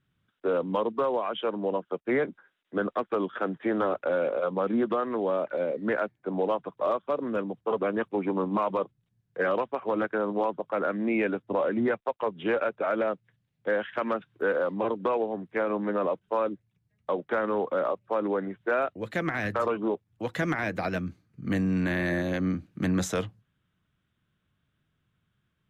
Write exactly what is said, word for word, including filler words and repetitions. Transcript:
مرضى وعشر منافقين من أصل خمسين مريضا ومئة منافق آخر من المفترض أن يخرجوا من معبر رفح، ولكن الموافقة الأمنية الإسرائيلية فقط جاءت على خمس مرضى وهم كانوا من الأطفال أو كانوا أطفال ونساء. وكم عاد خرجوا وكم عاد علم من من مصر؟